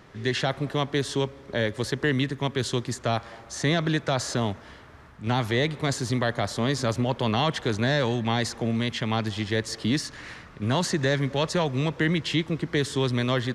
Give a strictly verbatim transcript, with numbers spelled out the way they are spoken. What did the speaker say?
Deixar com que uma pessoa, é, que você permita que uma pessoa que está sem habilitação navegue com essas embarcações, as motonáuticas, né, ou mais comumente chamadas de jet skis. Não se deve, em hipótese alguma, permitir com que pessoas menores de